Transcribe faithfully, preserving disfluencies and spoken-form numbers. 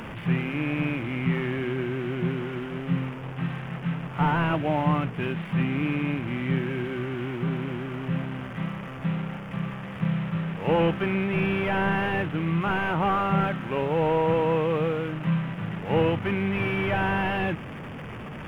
see you. I want to see you. Open the eyes of my heart, Lord. Open the eyes